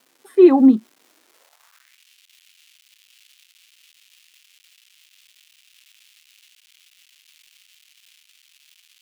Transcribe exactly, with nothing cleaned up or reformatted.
filme.